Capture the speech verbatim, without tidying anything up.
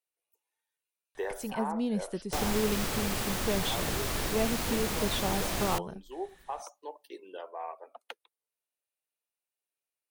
Acting as minister to some ruling kings in Persia, where he killed the Shah's brother.